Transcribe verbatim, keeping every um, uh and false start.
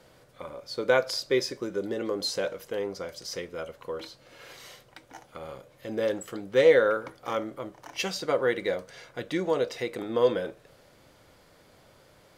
Uh, so that's basically the minimum set of things. I have to save that, of course. Uh, and then from there, I'm, I'm just about ready to go. I do want to take a moment